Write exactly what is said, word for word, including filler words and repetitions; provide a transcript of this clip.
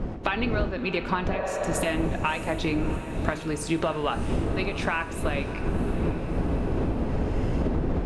Finding relevant media context to send eye-catching press release to do blah, blah, blah. Like it tracks like